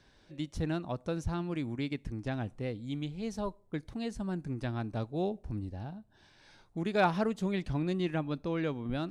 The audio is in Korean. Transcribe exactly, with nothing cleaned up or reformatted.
니체는 어떤 사물이 우리에게 등장할 때 이미 해석을 통해서만 등장한다고 봅니다. 우리가 하루 종일 겪는 일을 한번 떠올려 보면